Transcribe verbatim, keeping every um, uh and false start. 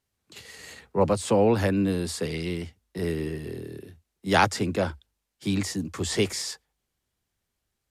Robert Saul, han øh, sagde, øh, jeg tænker hele tiden på sex.